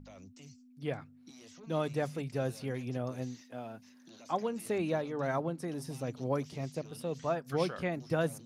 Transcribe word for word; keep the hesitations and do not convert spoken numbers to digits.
Yeah. No, it definitely does here, you know, and uh, I wouldn't say, yeah, you're right. I wouldn't say this is like Roy Kent's episode, but For Roy sure. Kent does